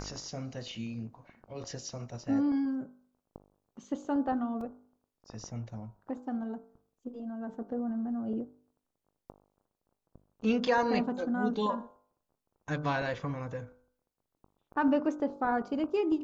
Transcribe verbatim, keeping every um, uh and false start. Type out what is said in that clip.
sessantacinque o il sessantasette? Mm, sessantanove. sessantanove. Questa non la, sì, non la sapevo nemmeno io. In che anno Ne è faccio un'altra. caduto? Eh vai, dai, fammela te. Vabbè, questo è facile. Chi è di